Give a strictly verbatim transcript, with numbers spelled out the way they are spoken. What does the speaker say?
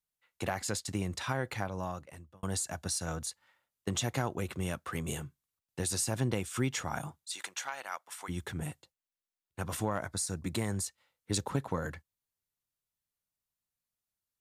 Get access to the entire catalog and bonus episodes, then check out Wake Me Up Premium. There's a seven-day free trial, so you can try it out before you commit. Now, before our episode begins, here's a quick word